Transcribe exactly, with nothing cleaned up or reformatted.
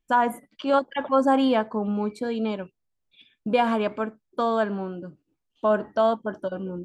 ¿Sabes qué otra cosa haría con mucho dinero? Viajaría por todo el mundo, por todo, por todo el mundo.